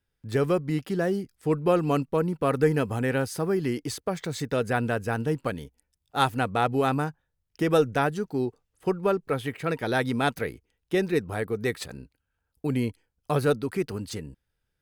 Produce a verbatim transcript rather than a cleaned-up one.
जब विकीलाई football मन पनि पर्दैन भनेर सबैले स्पष्टसित जान्दा जान्दै पनि आफ्ना बाबुआमा केवल दाजुको फुटबल प्रशिक्षणका लागि मात्रै केन्द्रित भएको देख्छन्, उनी अझ दुखित हुन्छिन्।